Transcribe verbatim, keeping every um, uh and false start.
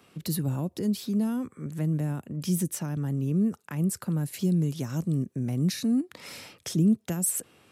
Gibt es überhaupt in China, wenn wir diese Zahl mal nehmen, eins Komma vier Milliarden Menschen? Klingt das